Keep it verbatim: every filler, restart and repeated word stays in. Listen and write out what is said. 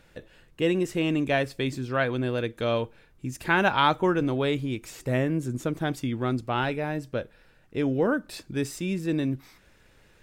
Getting his hand in guys' faces right when they let it go. He's kind of awkward in the way he extends, and sometimes he runs by guys, but it worked this season. And